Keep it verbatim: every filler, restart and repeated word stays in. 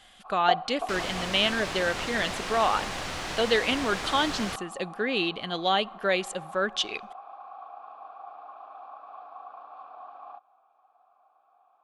God differed in the manner of their appearance abroad, though their inward consciences agreed in a like grace of virtue.